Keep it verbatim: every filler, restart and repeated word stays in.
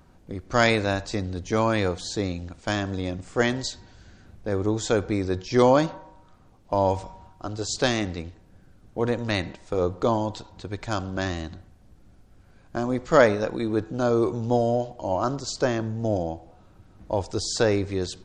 We pray that in the joy of seeing family and friends, there would also be the joy of understanding what it meant for God to become man. And we pray that we would know more or understand more of the Saviour's